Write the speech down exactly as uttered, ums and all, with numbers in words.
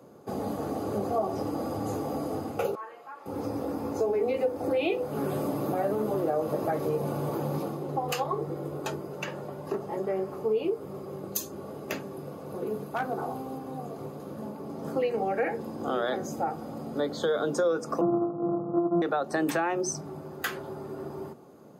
So we need to clean tongue and then clean. Clean water. All right. And stop. Make sure until it's clean about ten times.